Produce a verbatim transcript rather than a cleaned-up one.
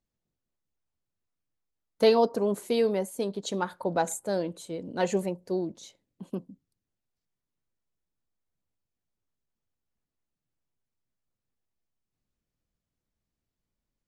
Tem outro um filme assim que te marcou bastante na juventude?